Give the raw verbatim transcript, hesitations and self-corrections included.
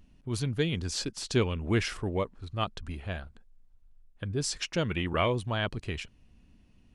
It was in vain to sit still and wish for what was not to be had, and this extremity roused my application.